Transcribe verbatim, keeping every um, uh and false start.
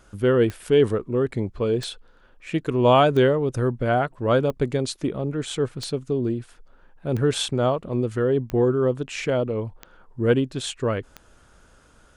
very favorite lurking place. She could lie there with her back right up against the undersurface of the leaf, and her snout on the very border of its shadow, ready to strike.